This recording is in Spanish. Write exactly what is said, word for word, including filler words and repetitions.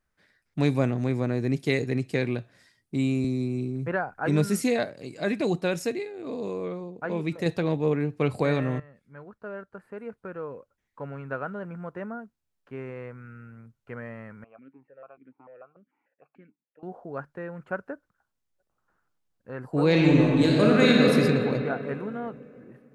Muy bueno, muy bueno. y Tenéis que, tenéis que verla. Y, Mira, y hay no sé un, si a, a ti te gusta ver series o, o hay, viste me, esta como por, el- por el juego, ¿no? me, me gusta ver estas series, pero como indagando del mismo tema que, mm, que me, me llamó la atención ahora que lo estamos hablando, es que tú jugaste Uncharted, el Jugué el uno. Y el, juego, oh, no, no, no, sí, sí lo jugué. ya, el uno